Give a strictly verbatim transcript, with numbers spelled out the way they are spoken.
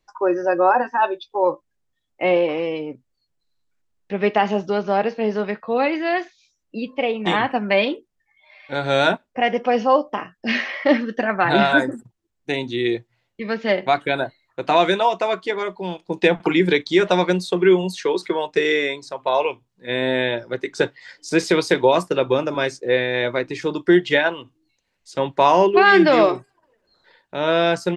coisas agora, sabe? Tipo, é, aproveitar essas duas horas para resolver coisas e treinar Sim. também, Aham. para depois voltar pro trabalho. Ah, entendi. E você? Bacana. Eu tava vendo, não, eu tava aqui agora com, com tempo livre aqui, eu tava vendo sobre uns shows que vão ter em São Paulo. É, vai ter que ser, não sei se você gosta da banda, mas é, vai ter show do Pearl Jam, São Paulo. Quando? E Rio. Ah, se eu